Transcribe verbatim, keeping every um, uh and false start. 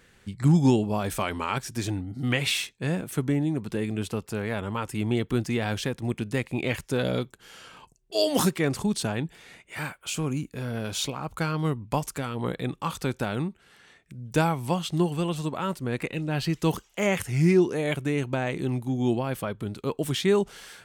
die Google wifi maakt. Het is een mesh hè, verbinding. Dat betekent dus dat uh, ja, naarmate je meer punten in je huis zet, moet de dekking echt uh, ongekend goed zijn. Ja, sorry. Uh, slaapkamer, badkamer en achtertuin. Daar was nog wel eens wat op aan te merken. En daar zit toch echt heel erg dichtbij een Google wifi punt. Uh, officieel